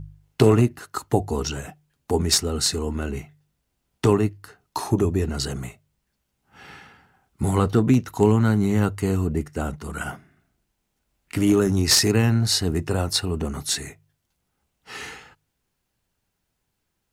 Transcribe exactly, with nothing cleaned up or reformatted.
Tolik k pokoře, pomyslel si Lomeli. Tolik k chudobě na zemi. Mohla to být kolona nějakého diktátora. Kvílení sirén se vytrácelo do noci.